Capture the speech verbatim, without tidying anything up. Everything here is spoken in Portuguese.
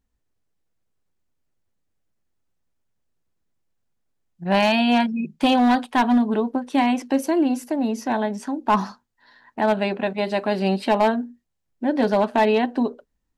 Véi, a gente- tem uma que tava no grupo que é especialista nisso, ela é de São Paulo. Ela veio pra viajar com a gente, ela, meu Deus, ela faria tudo.